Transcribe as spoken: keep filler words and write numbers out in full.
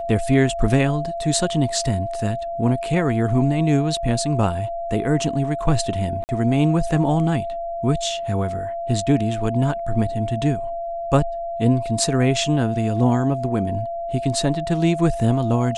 Their fears prevailed to such an extent that, when a carrier whom they knew was passing by, they urgently requested him to remain with them all night, which, however, his duties would not permit him to do. But, in consideration of the alarm of the women, he consented to leave with them a large